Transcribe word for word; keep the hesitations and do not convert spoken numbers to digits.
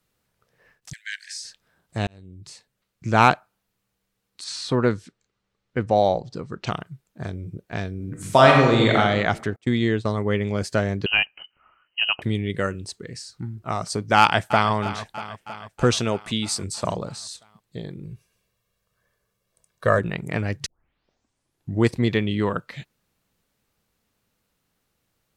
And that sort of evolved over time. And and finally, I after two years on a waiting list, I ended up in community garden space. Uh, so that I found personal peace and solace in gardening, and I took it with me to New York.